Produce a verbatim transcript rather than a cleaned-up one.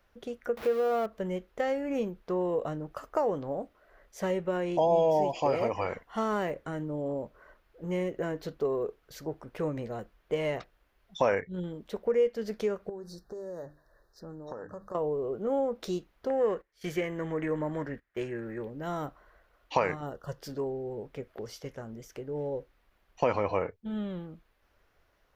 きっかけはやっぱ熱帯雨林とあのカカオの栽培あにつあ、はいはいいて、はい。はい、あのね、あちょっとすごく興味があって、はい。うん、チョコレート好きが高じて、そのはい。カカオの木と自然の森を守るっていうような、はい。はい、活動を結構してたんですけど、はいはいはい。うん。